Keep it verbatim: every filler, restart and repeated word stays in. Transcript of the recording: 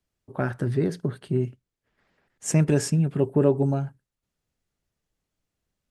quarta vez, porque sempre assim eu procuro alguma.